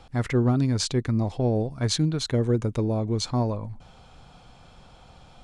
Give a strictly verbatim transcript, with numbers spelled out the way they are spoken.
After running a stick in the hole, I soon discovered that the log was hollow.